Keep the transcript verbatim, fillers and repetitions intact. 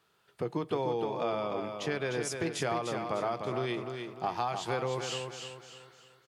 făcut o uh, cerere specială împăratului Ahasveros